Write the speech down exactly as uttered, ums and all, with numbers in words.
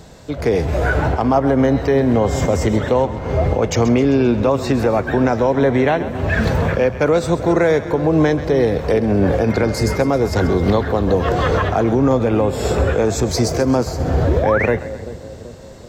Que amablemente nos facilitó ocho mil dosis de vacuna doble viral, eh, pero eso ocurre comúnmente en, entre el sistema de salud, ¿no? Cuando alguno de los eh, subsistemas eh,